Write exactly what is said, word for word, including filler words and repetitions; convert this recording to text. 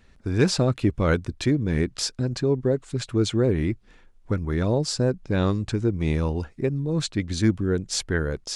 This occupied the two mates until breakfast was ready, when we all sat down to the meal in most exuberant spirits.